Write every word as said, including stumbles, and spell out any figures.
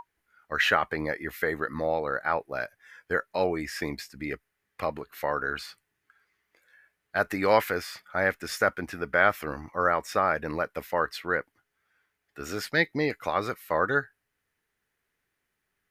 or shopping at your favorite mall or outlet, there always seems to be a public farters. At the office, I have to step into the bathroom or outside and let the farts rip. Does this make me a closet farter?